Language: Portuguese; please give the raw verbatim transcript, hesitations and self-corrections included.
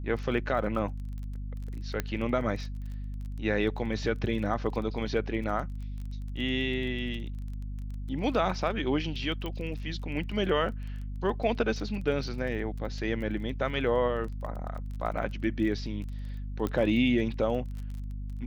E eu falei, cara, não, isso aqui não dá mais. E aí eu comecei a treinar, foi quando eu comecei a treinar e, e mudar, sabe? Hoje em dia eu tô com um físico muito melhor por conta dessas mudanças, né? Eu passei a me alimentar melhor, a parar de beber, assim, porcaria. Então,